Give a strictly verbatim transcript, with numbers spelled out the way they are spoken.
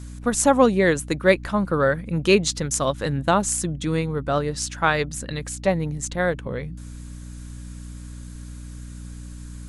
For several years, the great conqueror engaged himself in thus subduing rebellious tribes and extending his territory.